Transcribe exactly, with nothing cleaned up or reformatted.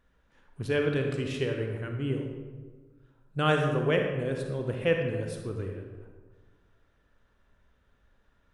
was evidently sharing her meal. Neither the wet nurse nor the head nurse were there.